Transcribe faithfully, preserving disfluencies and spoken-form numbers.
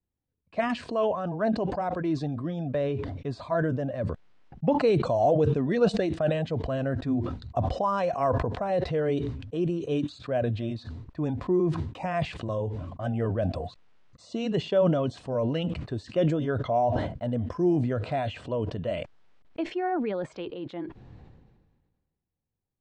Cash flow on rental properties in Green Bay is harder than ever. Book a call with the Real Estate Financial Planner to apply our proprietary eighty-eight strategies to improve cash flow on your rentals. See the show notes for a link to schedule your call and improve your cash flow today. If you're a real estate agent,